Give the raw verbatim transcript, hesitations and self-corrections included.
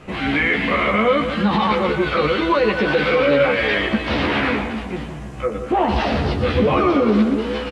Problema? No, gordito, tú eres el del problema.